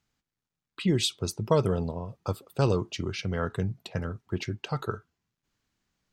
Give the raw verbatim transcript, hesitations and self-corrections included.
Pierce was the brother-in-law of fellow Jewish-American tenor Richard Tucker.